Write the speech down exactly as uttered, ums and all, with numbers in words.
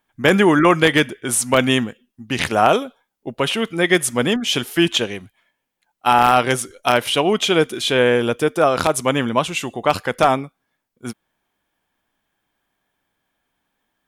מנדי הוא לא נגד זמנים בכלל, הוא פשוט נגד זמנים של פיצ'רים. הרז... האפשרות של... של לתת הערכת זמנים למשהו שהוא כל כך קטן,